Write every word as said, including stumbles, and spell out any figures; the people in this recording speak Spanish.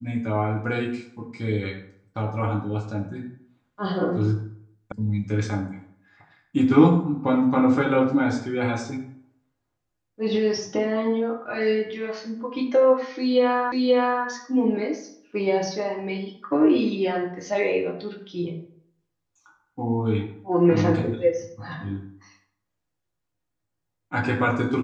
necesitaba el break porque estaba trabajando bastante. Ajá. Entonces, muy interesante. ¿Y tú? ¿Cuándo, cuándo fue la última vez que viajaste? Pues yo este año, eh, yo hace un poquito fui a, fui a, hace como un mes, fui a Ciudad de México y antes había ido a Turquía, Uy, un mes ¿cómo que antes de eso. ¿A qué parte de